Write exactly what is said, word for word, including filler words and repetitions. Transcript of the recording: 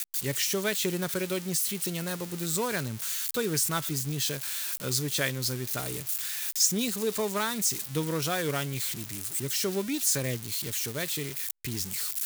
Якщо ввечері напередодні стрітення небо буде зоряним, то й весна пізніше, звичайно, завітає. Сніг випав вранці до врожаю ранніх хлібів. Якщо в обід – середніх, якщо ввечері – пізніх.